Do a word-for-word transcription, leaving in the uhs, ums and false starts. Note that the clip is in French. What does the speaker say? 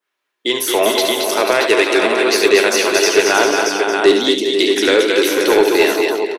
Infont travaille avec de nombreuses fédérations nationales, des ligues et clubs de foot européens.